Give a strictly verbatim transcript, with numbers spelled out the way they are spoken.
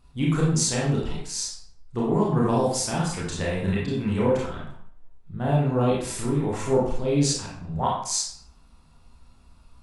You couldn't stand the pace. The world revolves faster today than it did in your time. Men write three or four plays at once.